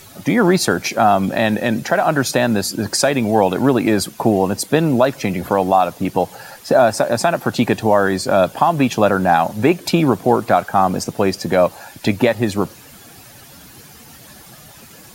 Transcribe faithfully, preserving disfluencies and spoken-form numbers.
do your research um, and, and try to understand this exciting world. It really is cool, and it's been life-changing for a lot of people. Uh, sign up for Teeka Tiwari's uh, Palm Beach letter now. big t report dot com is the place to go to get his report.